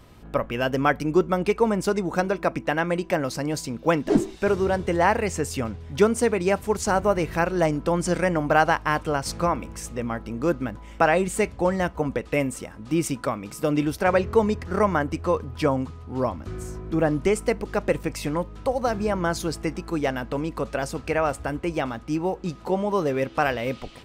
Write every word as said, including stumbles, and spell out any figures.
propiedad de Martin Goodman, que comenzó dibujando al Capitán América en los años cincuenta, pero durante la recesión, John se vería forzado a dejar la entonces renombrada Atlas Comics de Martin Goodman para irse con la competencia, D C Comics, donde ilustraba el cómic romántico Young Romance. Durante esta época perfeccionó todavía más su estético y anatómico trazo, que era bastante llamativo y cómodo de ver para la época.